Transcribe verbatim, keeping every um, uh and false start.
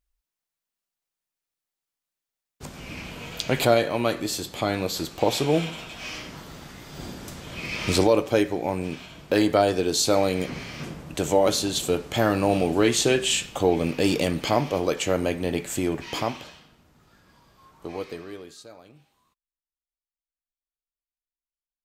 Okay, I'll make this as painless as possible. There's a lot of people on eBay that are selling devices for paranormal research called an E M pump, electromagnetic field pump. But what they're really selling